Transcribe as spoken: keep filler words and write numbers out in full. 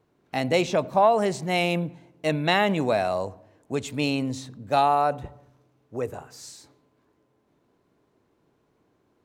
And they shall call his name Emmanuel, which means God with us.